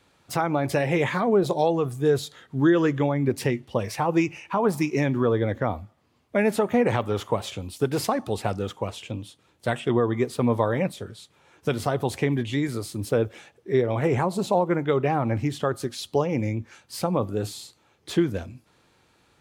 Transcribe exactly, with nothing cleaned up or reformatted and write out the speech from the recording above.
timeline say, hey, how is all of this really going to take place? How the how is the end really going to come? And it's okay to have those questions. The disciples had those questions. It's actually where we get some of our answers. The disciples came to Jesus and said, you know, hey, how's this all going to go down? And he starts explaining some of this to them.